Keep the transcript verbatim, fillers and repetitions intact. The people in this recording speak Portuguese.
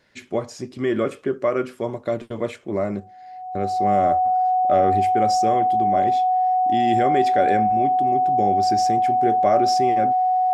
esporte assim, que melhor te prepara de forma cardiovascular, né? Em relação à à respiração e tudo mais. E realmente, cara, é muito, muito bom. Você sente um preparo assim